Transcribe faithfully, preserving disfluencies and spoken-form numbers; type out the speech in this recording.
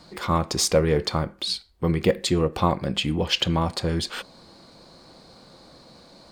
hard to stereotypes. When we get to your apartment, you wash tomatoes.